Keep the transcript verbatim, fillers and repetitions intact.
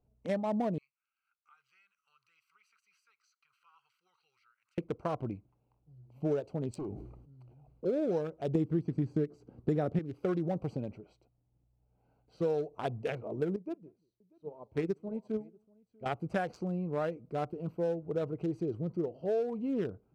and my money, I then on day three sixty-six can file for foreclosure and take the property for that twenty-two. Or at day three sixty-six, they got to pay me thirty-one percent interest. So I, I literally did this. So I paid the twenty-two, got the tax lien, right? Got the info, whatever the case is. Went through the whole year.